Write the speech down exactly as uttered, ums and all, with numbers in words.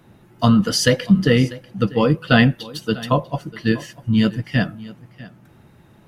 On the second day, the boy climbed to the top of a cliff near the camp.